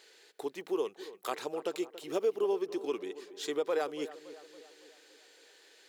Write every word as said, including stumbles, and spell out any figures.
ক্ষতিপূরণ কাঠামোটাকে কিভাবে প্রভাবিত করবে সে ব্যাপারে আমি